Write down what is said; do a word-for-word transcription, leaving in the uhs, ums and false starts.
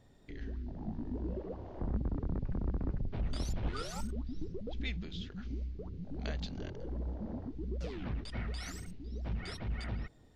Speed booster. Imagine that.